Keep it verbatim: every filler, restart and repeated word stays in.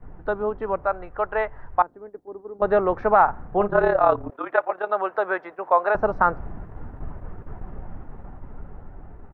मुलतवी होची बर्तमान निकट रे पाँच मिनिट पूर्व मध्ये लोकसभा पुन थरे दुईटा पर्यंत मुलतवी होची जो कांग्रेस रो